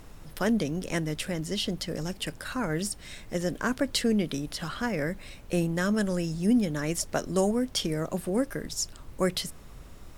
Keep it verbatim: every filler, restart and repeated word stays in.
funding and the transition to electric cars as an opportunity to hire a nominally unionized but lower tier of workers, or to